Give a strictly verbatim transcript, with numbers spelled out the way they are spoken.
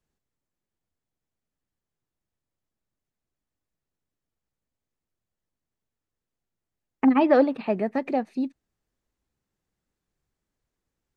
انا عايزه اقول لك حاجه، فاكره في